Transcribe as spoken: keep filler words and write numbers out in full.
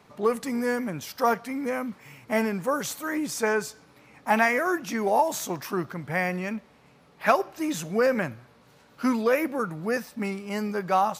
uplifting them, instructing them. And in verse three says, and I urge you also, true companion, help these women who labored with me in the gospel.